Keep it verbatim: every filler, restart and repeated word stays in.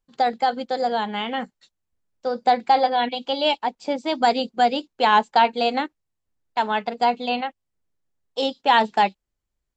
तड़का भी तो लगाना है ना। तो तड़का लगाने के लिए अच्छे से बारीक बारीक प्याज काट लेना, टमाटर काट लेना। एक प्याज काट,